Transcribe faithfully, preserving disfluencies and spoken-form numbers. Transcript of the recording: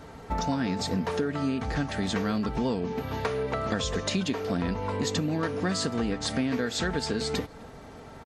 Clients in thirty-eight countries around the globe. Our strategic plan is to more aggressively expand our services to